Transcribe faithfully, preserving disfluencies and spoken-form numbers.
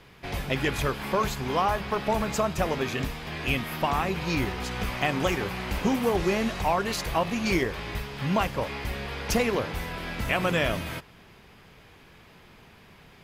and gives her first live performance on television in five years. And later, who will win Artist of the Year? Michael, Taylor, Eminem.